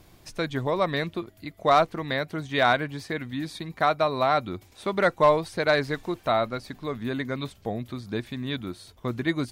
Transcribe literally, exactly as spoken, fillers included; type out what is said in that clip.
pista de rolamento e quatro metros de área de serviço em cada lado, sobre a qual será executada a ciclovia ligando os pontos definidos. Rodrigo